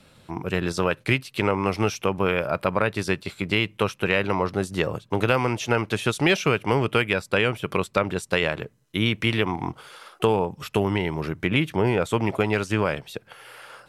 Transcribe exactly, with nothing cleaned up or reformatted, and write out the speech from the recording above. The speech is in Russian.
реализовать. Критики нам нужны, чтобы отобрать из этих идей то, что реально можно сделать. Но когда мы начинаем это все смешивать, мы в итоге остаемся просто там, где стояли. И пилим то, что умеем уже пилить, мы особо никуда не развиваемся.